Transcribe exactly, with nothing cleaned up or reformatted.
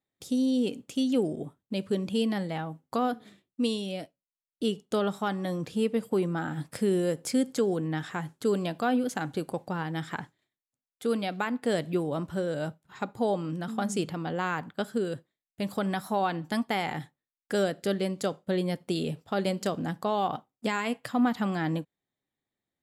ที่ที่อยู่ในพื้นที่นั้นแล้วก็มีอีกตัวละครหนึ่งที่ไปคุยมาคือชื่อจูนนะคะจูนเนี่ยก็อายุสามสิบกว่าๆนะคะจูนเนี่ยบ้านเกิดอยู่อำเภอพระพรหมนครศรีธรรมราชก็คือเป็นคนนครตั้งแต่เกิดจนเรียนจบปริญญาตรีพอเรียนจบนะก็ย้ายเข้ามาทำงาน